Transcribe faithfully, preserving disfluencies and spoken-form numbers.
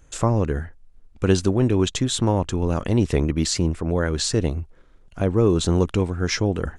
followed her, but as the window was too small to allow anything to be seen from where I was sitting, I rose and looked over her shoulder.